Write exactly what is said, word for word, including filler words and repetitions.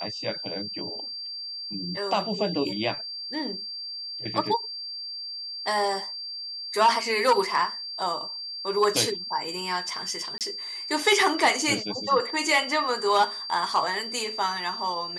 马来西亚可能就嗯，大嗯，部分都一你样。嗯对对对，OK，呃，主要还是肉骨茶。哦，我如果去对，的话，一定要尝试尝试。就非常感谢你是是是是。给我推荐这么多呃好玩的地方，然后